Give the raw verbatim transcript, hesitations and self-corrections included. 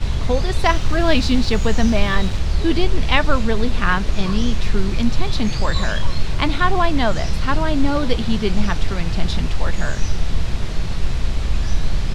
cul-de-sac relationship with a man who didn't ever really have any true intention toward her. And how do I know this? How do I know that he didn't have true intention toward her?